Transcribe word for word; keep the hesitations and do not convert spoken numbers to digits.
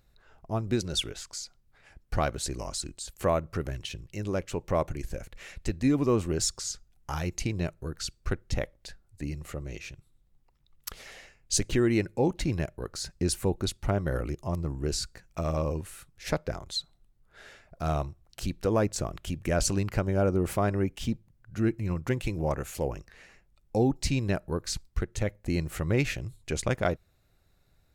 On business risks, privacy lawsuits, fraud prevention, intellectual property theft. To deal with those risks, I T networks protect the information. Security in O T networks is focused primarily on the risk of shutdowns. Um, keep the lights on, keep gasoline coming out of the refinery, keep dr- you know drinking water flowing. O T networks protect the information, just like I T.